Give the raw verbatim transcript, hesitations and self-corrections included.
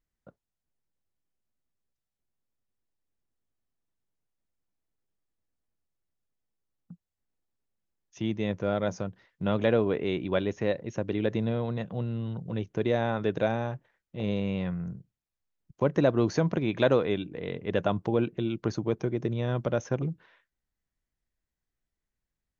Sí, tienes toda razón. No, claro, eh, igual ese- esa película tiene una, un- una historia detrás eh, fuerte la producción, porque claro, el, eh, era tan poco el, el presupuesto que tenía para hacerlo.